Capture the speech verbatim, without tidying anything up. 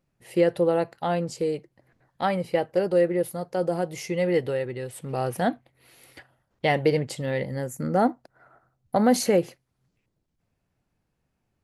Fiyat olarak aynı şey, aynı fiyatlara doyabiliyorsun. Hatta daha düşüğüne bile doyabiliyorsun bazen. Yani benim için öyle en azından. Ama şey